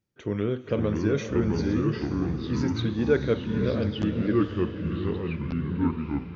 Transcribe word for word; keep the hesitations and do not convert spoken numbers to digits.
Tunnel kann man sehr schön sehen, wie sich zu jeder Kabine ein Gegengewicht bildet.